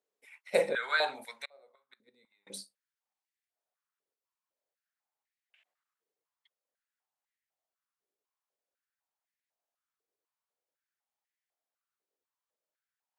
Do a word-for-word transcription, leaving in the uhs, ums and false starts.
الهواية المفضلة لبابجي الفيديو جيمز.